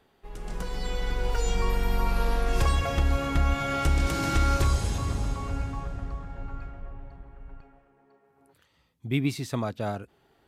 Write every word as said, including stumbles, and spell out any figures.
BBC समाचार